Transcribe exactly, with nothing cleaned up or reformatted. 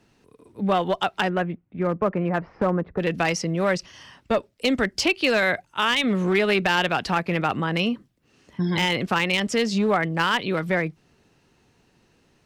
well, well, I love your book, and you have so much good advice in yours. But in particular, I'm really bad about talking about money mm-hmm. and finances. You are not. You are very